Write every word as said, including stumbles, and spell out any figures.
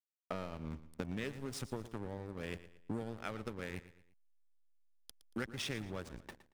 Um, the Miz was supposed to roll away, roll out of the way. Ricochet wasn't.